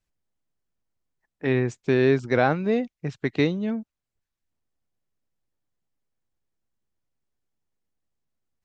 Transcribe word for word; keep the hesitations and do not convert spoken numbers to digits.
Este es grande, es pequeño,